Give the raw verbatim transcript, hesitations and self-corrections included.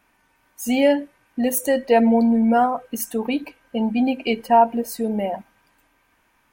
Siehe Liste der Monuments historiques in Binic-Étables-sur-Mer.